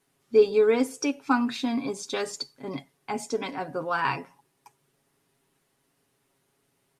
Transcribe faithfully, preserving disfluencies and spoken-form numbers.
The heuristic function is just an estimate of the lag.